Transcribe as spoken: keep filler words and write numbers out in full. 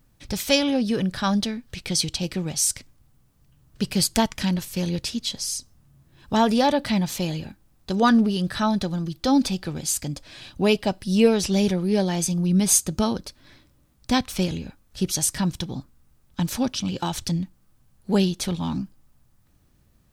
The failure you encounter because you take a risk. Because that kind of failure teaches. While the other kind of failure, the one we encounter when we don't take a risk and wake up years later realizing we missed the boat, that failure keeps us comfortable. Unfortunately, often way too long.